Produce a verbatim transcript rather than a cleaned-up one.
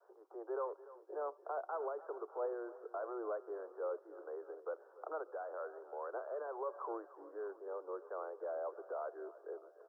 They don't, you know, I, I like some of the players. I really like Aaron Judge. He's amazing, but I'm not a diehard anymore. And I, and I love Corey Seager, you know, North Carolina guy out with the Dodgers. And